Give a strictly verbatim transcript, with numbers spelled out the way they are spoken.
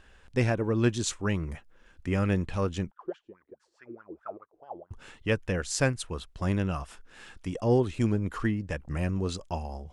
They had a religious ring. The unintelligent Christian could sing one without a qualm, yet their sense was plain enough. The old human creed that man was all.